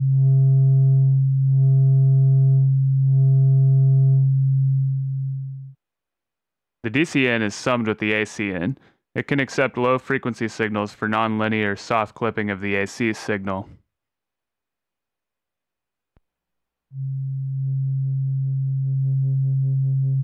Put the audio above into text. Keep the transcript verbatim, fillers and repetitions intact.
The D C N is summed with the A C N. It can accept low-frequency signals for nonlinear soft clipping of the A C signal.